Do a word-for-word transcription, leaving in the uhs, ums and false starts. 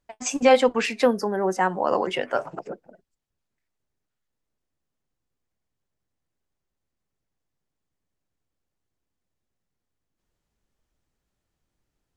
青椒就不是正宗的肉夹馍了，我觉得。